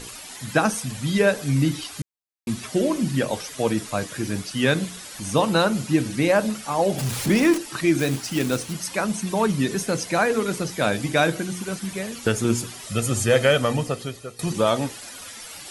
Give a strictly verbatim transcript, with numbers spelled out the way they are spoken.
dass wir nicht den Ton hier auf Spotify präsentieren, sondern wir werden auch Bild präsentieren. Das gibt's ganz neu hier. Ist das geil oder ist das geil? Wie geil findest du das, Miguel? Das ist, das ist sehr geil. Man muss natürlich dazu sagen,